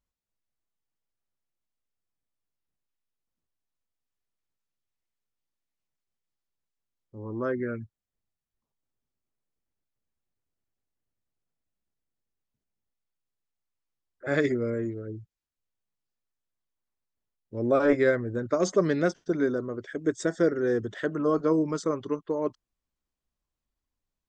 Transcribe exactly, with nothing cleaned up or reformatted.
والله جامد. ايوه ايوه ايوه. والله جامد. انت اصلا من الناس اللي لما بتحب تسافر بتحب اللي هو جو مثلا تروح تقعد